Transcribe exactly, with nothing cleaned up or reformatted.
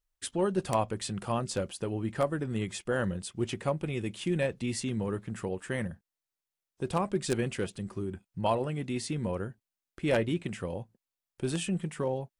explored the topics and concepts that will be covered in the experiments which accompany the Q net D C Motor Control Trainer. The topics of interest include modeling a D C motor, P I D control, position control,